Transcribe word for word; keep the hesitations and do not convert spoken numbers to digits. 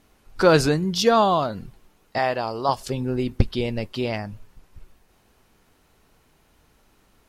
"Cousin John," Ada laughingly began again.